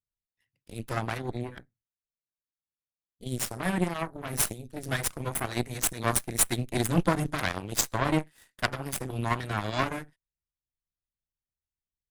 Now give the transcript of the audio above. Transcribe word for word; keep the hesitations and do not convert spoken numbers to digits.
Então a maioria. Isso, a maioria é algo mais simples, mas como eu falei, tem esse negócio que eles têm, eles não podem parar. É uma história, cada um recebe um nome na hora.